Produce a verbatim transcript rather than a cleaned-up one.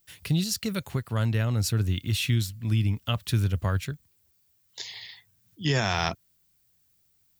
Can you just give a quick rundown on sort of the issues leading up to the departure? Yeah.